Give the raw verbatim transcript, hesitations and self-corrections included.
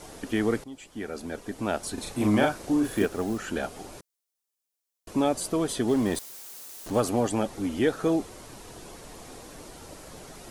и воротнички размер пятнадцать и мягкую фетровую шляпу. пятнадцатого сего месяца. Возможно, уехал